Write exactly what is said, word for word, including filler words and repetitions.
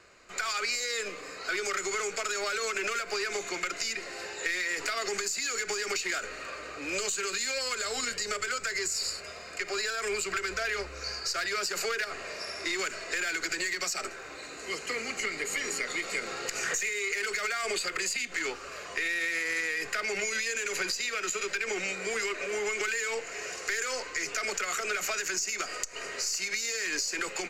Estaba bien, habíamos recuperado un par de balones, no la podíamos convertir, eh, estaba convencido que podíamos llegar. No se nos dio, la última pelota que, es, que podía darnos un suplementario salió hacia afuera y bueno, era lo que tenía que pasar. Costó mucho en defensa, Cristian. Sí, es lo que hablábamos al principio. Eh, estamos muy bien en ofensiva, nosotros tenemos muy, muy buen goleo, pero estamos trabajando en la fase defensiva. Si bien se nos